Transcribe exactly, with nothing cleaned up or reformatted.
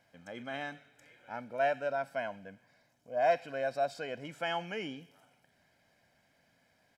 him. Amen. I'm glad that I found him. Well, actually, as I said, he found me.